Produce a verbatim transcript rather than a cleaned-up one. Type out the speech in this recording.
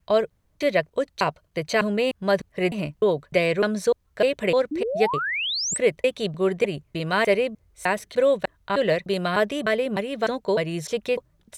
और उच्च रक्तचाप में मधु हृदय रोग हृदय कमजोर फेफड़े और यकृत की गुर्दे बीमारी सांस की बीमारी वाले मरीजों को मरीज के